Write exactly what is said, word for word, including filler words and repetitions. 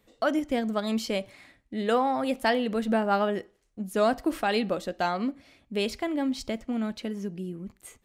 עוד יותר דברים שלא יצא לי ללבוש בעבר, אבל זו התקופה ללבוש אותם. ויש כאן גם שתי תמונות של זוגיות.